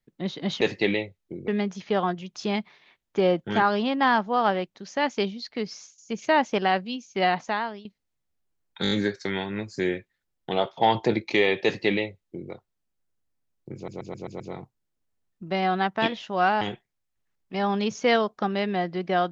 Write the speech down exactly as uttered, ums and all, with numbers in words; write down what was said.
un, ch- un che- Tel qu'elle est. Euh, chemin différent du tien. T'es- T'as Oui. rien à voir avec tout ça. C'est juste que c'est ça, c'est la vie, ça, ça arrive. Exactement. Non, c'est, on la prend telle que, telle qu'elle est. C'est ça. C'est ça, ça, ça, ça, ça, ça. Ben, on n'a pas le Tu- choix, ouais. mais on essaie quand même de garder